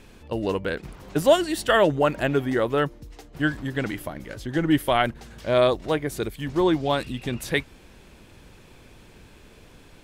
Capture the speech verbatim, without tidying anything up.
a little bit. As long as you start on one end or the other, you're, you're going to be fine, guys. You're going to be fine. Uh, like I said, if you really want, you can take